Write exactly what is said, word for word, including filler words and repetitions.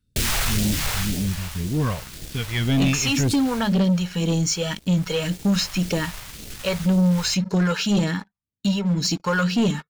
Existe una gran diferencia entre acústica, etnomusicología y musicología.